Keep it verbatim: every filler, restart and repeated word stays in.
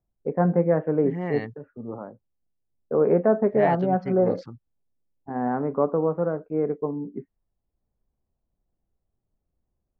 এখান থেকে আসলে হ্যাঁ, স্ট্রেসটা শুরু হয়। তো এটা থেকে হ্যাঁ, আমি তুমি ঠিক আসলে, বলছো। হ্যাঁ, আমি গত বছর আর কি এরকম